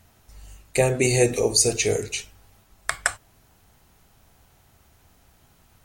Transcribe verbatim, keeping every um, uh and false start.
can be head of the church